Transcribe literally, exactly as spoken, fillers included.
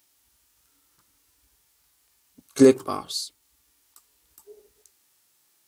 click pause.